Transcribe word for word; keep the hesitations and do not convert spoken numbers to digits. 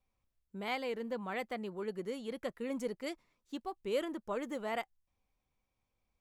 மேல இருந்து மழை தண்ணி ஒழுகுது, இருக்க கிழிஞ்சிருக்கு, இப்போ பேருந்து பழுது வேற.